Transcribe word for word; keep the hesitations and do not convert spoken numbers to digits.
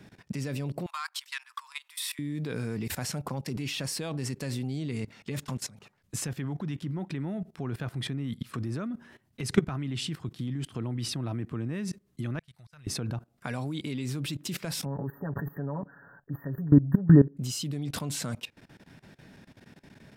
des avions de combat qui viennent de Corée du Sud, euh, les F A cinquante et des chasseurs des États-Unis, les, les F trente-cinq. Ça fait beaucoup d'équipements, Clément. Pour le faire fonctionner, il faut des hommes. Est-ce que parmi les chiffres qui illustrent l'ambition de l'armée polonaise, il y en a qui concernent les soldats ? Alors oui, et les objectifs là sont aussi impressionnants. Il s'agit de doubler d'ici deux mille trente-cinq.